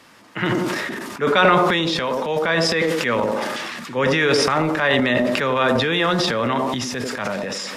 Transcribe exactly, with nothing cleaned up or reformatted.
ルカの福音書公開説教ごじゅうさんかいめ、今日はじゅうよん章の一節からです。